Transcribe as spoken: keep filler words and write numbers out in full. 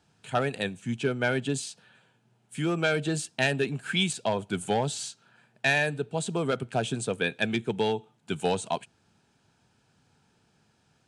current and future marriages, fewer marriages, and the increase of divorce, and the possible repercussions of an amicable divorce option.